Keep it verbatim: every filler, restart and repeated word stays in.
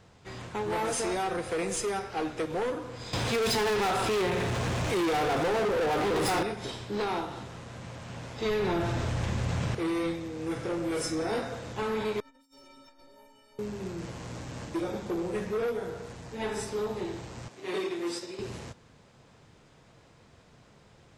Lo que hacía referencia al temor he was talking about fear. Y al amor o al conocimiento. Love. Fear and love. En nuestra universidad, um, digamos como un eslogan. We have a slogan in our university.